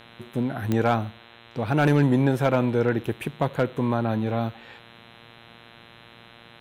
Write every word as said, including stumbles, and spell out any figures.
뿐 아니라 또 하나님을 믿는 사람들을 이렇게 핍박할 뿐만 아니라